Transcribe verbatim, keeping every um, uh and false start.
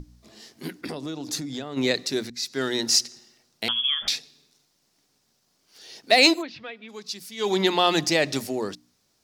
a little too young yet to have experienced anguish. Anguish might be what you feel when your mom and dad divorce.